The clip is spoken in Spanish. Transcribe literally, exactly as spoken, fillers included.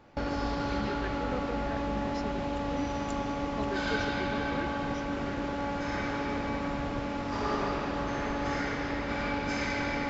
En el partido contra Gimnasia de Jujuy convirtió su primer gol en su carrera.